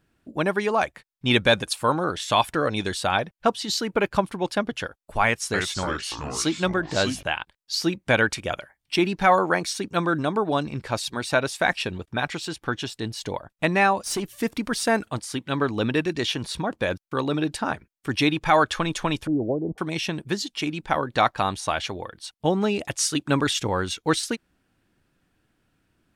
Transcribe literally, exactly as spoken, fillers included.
whenever you like. Need a bed that's firmer or softer on either side? Helps you sleep at a comfortable temperature. Quiets their snores. snores. Sleep Number does sleep. that. Sleep better together. J D Power ranks Sleep Number number one in customer satisfaction with mattresses purchased in-store. And now, save fifty percent on Sleep Number limited edition smart beds for a limited time. For J D Power twenty twenty-three award information, visit j d power dot com slash awards. Only at Sleep Number stores or Sleep